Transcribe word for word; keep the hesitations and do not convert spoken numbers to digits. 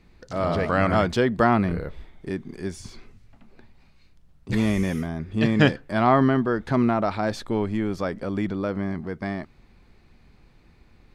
Uh, Jake Browning. Uh, Jake Browning. Yeah. It is. He ain't it, man. He ain't it. And I remember coming out of high school, he was like Elite eleven with Ant.